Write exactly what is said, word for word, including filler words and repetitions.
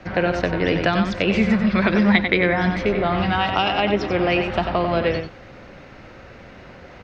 but also really dumb species that probably might be around too long, and I, I, I just released a whole lot of